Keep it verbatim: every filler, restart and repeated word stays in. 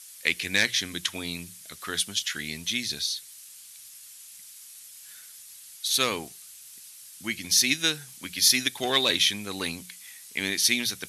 a connection between a Christmas tree and Jesus. So we can see the we can see the correlation, the link. I mean, it seems that the